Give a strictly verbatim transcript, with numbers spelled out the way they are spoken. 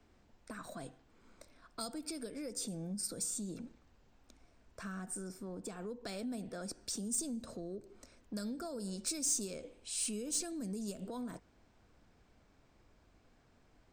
大会，而被这个热情所吸引。他自负，假如北美的平信徒能够以这些学生们的眼光来